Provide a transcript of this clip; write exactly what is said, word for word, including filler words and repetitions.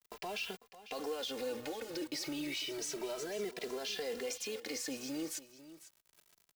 Паша, поглаживая бороду и смеющимися глазами, приглашая гостей присоединиться